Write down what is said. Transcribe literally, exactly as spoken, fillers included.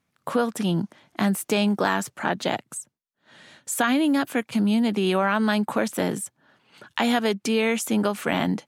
quilting, and stained glass projects. Signing up for community or online courses. I have a dear single friend